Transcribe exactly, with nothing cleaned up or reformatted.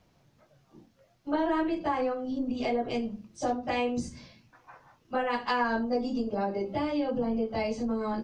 marami tayong hindi alam, and sometimes mara um, nagiging clouded tayo, blinded tayo sa mga